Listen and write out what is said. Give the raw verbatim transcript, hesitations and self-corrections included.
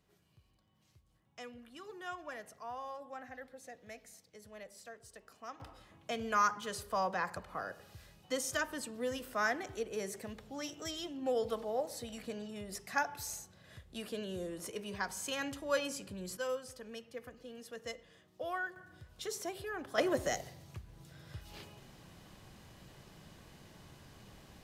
And you'll know when it's all one hundred percent mixed is when it starts to clump and not just fall back apart. This stuff is really fun. It is completely moldable, so you can use cups, you can use, if you have sand toys, you can use those to make different things with it, or just sit here and play with it.